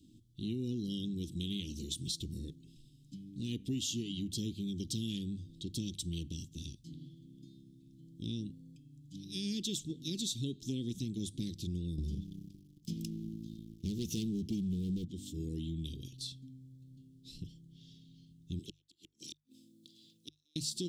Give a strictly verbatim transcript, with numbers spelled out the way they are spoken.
You along with many others, Mister Burt. I appreciate you taking the time to talk to me about that. Um, I just, I just hope that everything goes back to normal. Everything will be normal before you know it. I'm glad to hear that. I still